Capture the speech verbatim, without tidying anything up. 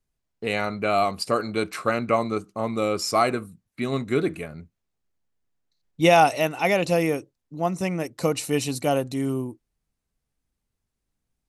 and uh, I'm starting to trend on the on the side of feeling good again. Yeah, and I got to tell you, one thing that Coach Fish has got to do